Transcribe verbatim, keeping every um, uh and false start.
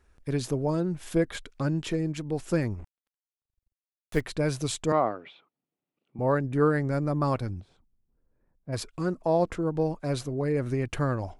It is the one fixed, unchangeable thing, fixed as the stars, more enduring than the mountains, as unalterable as the way of the eternal.